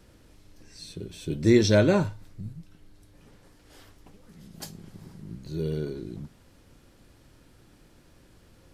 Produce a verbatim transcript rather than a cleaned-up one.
ce, ce déjà-là de,